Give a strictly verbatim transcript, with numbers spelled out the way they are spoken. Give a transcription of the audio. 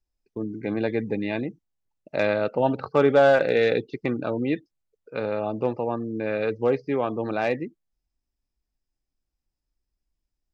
تكون جميلة جدا يعني. آه، طبعا بتختاري بقى تشيكن أو ميت. آه، عندهم طبعا سبايسي وعندهم العادي.